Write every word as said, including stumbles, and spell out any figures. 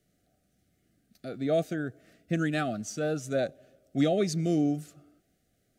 Uh, the author Henry Nouwen says that we always move